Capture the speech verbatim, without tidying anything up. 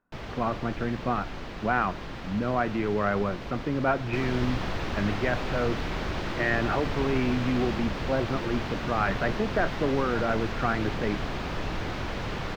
Lost my train of thought. Wow, no idea where I was. Something about June and the guest host, and hopefully you will be pleasantly surprised. I think that's the word I was trying to say.